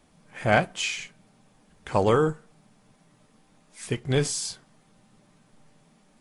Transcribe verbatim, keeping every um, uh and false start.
hatch, color, thickness,